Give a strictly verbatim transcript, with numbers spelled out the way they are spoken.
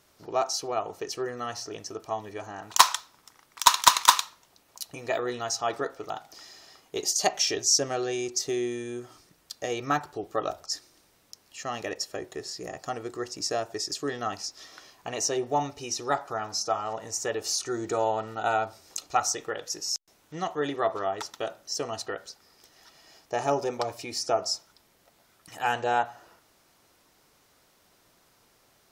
Well, that swell fits really nicely into the palm of your hand. You can get a really nice high grip with that. It's textured similarly to a Magpul product. Try and get it to focus. Yeah, kind of a gritty surface. It's really nice. And it's a one-piece wraparound style instead of screwed on uh, plastic grips. It's not really rubberized, but still nice grips. They're held in by a few studs. And uh,